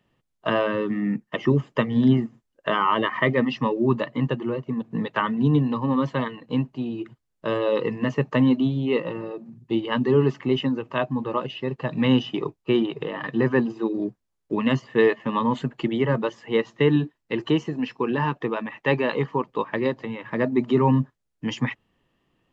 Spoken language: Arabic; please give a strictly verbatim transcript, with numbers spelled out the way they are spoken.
أم، اشوف تمييز آه، على حاجه مش موجوده. انت دلوقتي مت- متعاملين ان هما مثلا انت آه، الناس التانية دي آه، بيهندلوا الاسكليشنز بتاعت مدراء الشركه، ماشي اوكي، يعني ليفلز و... وناس في في مناصب كبيره، بس هي ستيل الكيسز مش كلها بتبقى محتاجه ايفورت وحاجات، يعني حاجات بتجيلهم مش محتاجه